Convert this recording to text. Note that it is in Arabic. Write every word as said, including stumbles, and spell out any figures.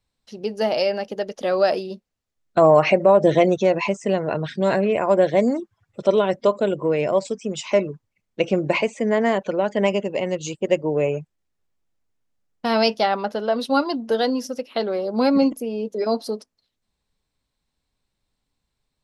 في البيت زهقانة كده بتروقي؟ اه، احب اقعد اغني كده. بحس لما ابقى مخنوقه قوي اقعد اغني بطلع الطاقه اللي جوايا. اه، صوتي مش حلو، لكن بحس ان انا طلعت نيجاتيف انرجي كده جوايا. فهماكي عامة، لا مش مهم تغني صوتك حلو، يعني المهم انتي تبقي مبسوطة.